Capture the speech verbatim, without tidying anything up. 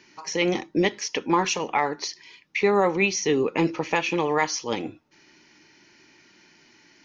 Boxing, mixed martial arts, puroresu and professional wrestling.